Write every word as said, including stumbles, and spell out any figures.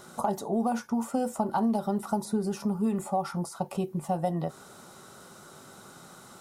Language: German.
auch als Oberstufe von anderen französischen Höhenforschungsraketen verwendet.